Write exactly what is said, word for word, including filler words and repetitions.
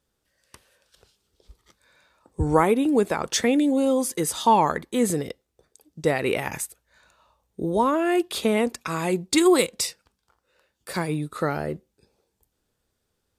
"Riding without training wheels is hard, isn't it?" Daddy asked. "Why can't I do it?" Caillou cried.